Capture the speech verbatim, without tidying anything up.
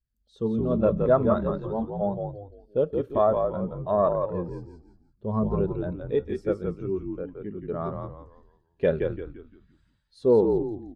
So we know that gamma is one point three five and R is two hundred eighty-seven joules per kilogram Kelvin. So